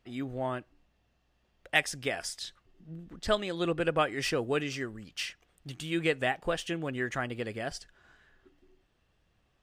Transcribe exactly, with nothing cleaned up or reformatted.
You want X guest. Tell me a little bit about your show. What is your reach? Do you get that question when you're trying to get a guest?